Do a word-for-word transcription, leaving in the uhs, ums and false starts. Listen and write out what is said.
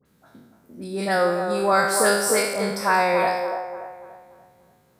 you know, you are so sick and tired